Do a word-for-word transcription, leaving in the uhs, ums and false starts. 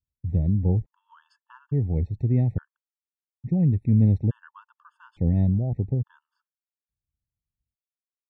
Then both boys added their voices to the effort. Joined a few minutes later by the professor and Walter Perkins.